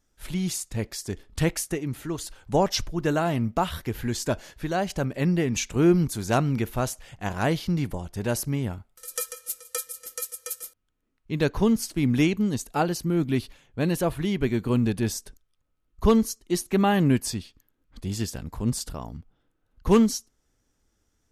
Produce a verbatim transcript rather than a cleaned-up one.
Fließtexte, Texte im Fluss, Wortsprudeleien, Bachgeflüster, vielleicht am Ende in Strömen zusammengefasst, erreichen die Worte das Meer. In der Kunst wie im Leben ist alles möglich, wenn es auf Liebe gegründet ist. Kunst ist gemeinnützig. Dies ist ein Kunsttraum. Kunst